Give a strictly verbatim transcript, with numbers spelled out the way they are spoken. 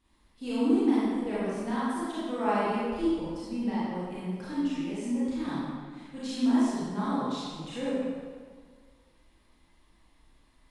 He only meant that there was not such a variety of people to be met with in the country as in the town, which he must have acknowledged to be true.